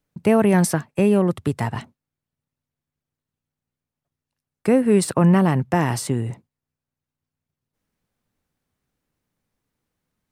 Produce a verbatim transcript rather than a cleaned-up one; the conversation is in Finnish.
Teoriansa ei ollut pitävä. Köyhyys on nälän pääsyy.